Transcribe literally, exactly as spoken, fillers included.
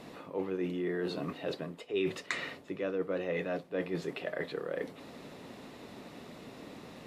over the years and has been taped together, but hey, that, that gives it character, right?